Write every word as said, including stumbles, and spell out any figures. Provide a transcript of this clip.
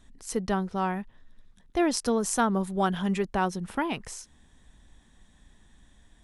said Danglars. "There is still a sum of one hundred thousand francs."